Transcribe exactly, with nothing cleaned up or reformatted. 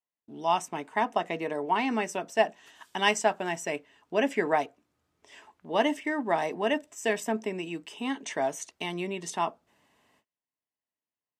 lost my crap like I did, or why am I so upset? And I stop and I say, what if you're right? What if you're right? What if there's something that you can't trust and you need to stop